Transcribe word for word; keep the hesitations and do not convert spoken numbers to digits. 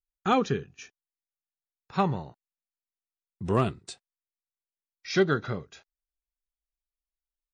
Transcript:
outage, pummel, brunt, sugarcoat.